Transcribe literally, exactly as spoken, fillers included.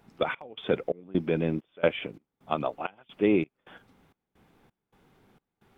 the House had only been in session on the last day